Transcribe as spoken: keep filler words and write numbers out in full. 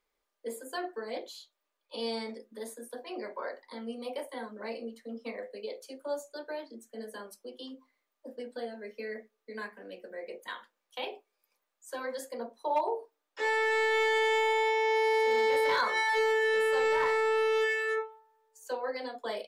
This is our bridge, and this is the fingerboard. And we make a sound right in between here. If we get too close to the bridge, it's going to sound squeaky. If we play over here, you're not going to make a very good sound. Okay? So we're just going to pull to make a sound, just like that. So we're going to play